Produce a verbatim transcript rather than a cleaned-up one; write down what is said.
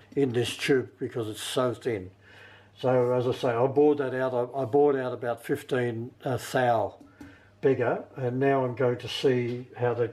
in this tube because it's so thin. So as I say, I bored that out. I, I bored out about fifteen uh, thou bigger, and now I'm going to see how the